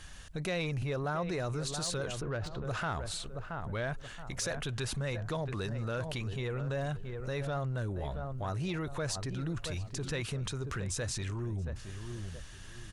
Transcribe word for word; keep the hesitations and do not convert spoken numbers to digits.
Again, he allowed the others to search the rest of the house, where, except a dismayed goblin lurking here and there, they found no one, while he requested Lootie to take him to the princess's room.